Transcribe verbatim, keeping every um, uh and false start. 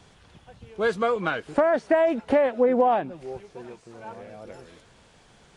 Where's Motormouth? First aid kit we want.